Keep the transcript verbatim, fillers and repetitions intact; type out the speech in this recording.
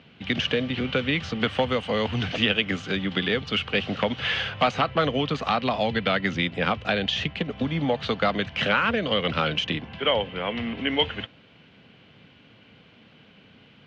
ständig unterwegs. Und bevor wir auf euer hundertjähriges Jubiläum zu sprechen kommen, was hat mein rotes Adlerauge da gesehen? Ihr habt einen schicken Unimog sogar mit Kran in euren Hallen stehen. Genau, wir haben einen Unimog mit